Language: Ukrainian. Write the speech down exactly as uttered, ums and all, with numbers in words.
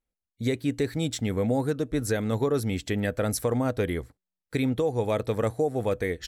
Які технічні вимоги до підземного розміщення трансформаторів? Крім того, варто враховувати,